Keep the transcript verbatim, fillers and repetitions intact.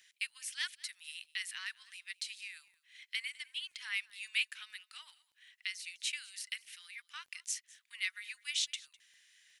It was left to me, as I will leave it to you. And in the meantime you may come and go, as you choose, and fill your pockets, whenever you wish to.